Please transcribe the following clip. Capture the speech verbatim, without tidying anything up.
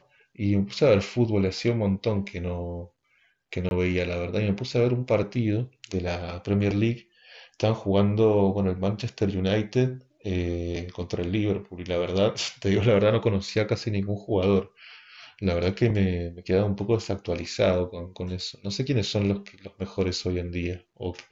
Y me puse a ver fútbol, hacía un montón que no, que no veía, la verdad. Y me puse a ver un partido de la Premier League. Estaban jugando con el Manchester United eh, contra el Liverpool. Y la verdad, te digo la verdad, no conocía casi ningún jugador. La verdad que me, me quedaba un poco desactualizado con, con eso. No sé quiénes son los, que- los mejores hoy en día. O